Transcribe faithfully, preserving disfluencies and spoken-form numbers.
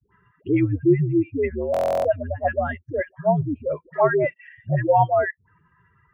He was busy week. There's a lot of headlines for his home show, Target and Walmart.